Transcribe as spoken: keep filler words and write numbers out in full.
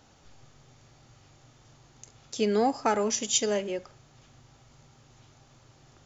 кино хороший человек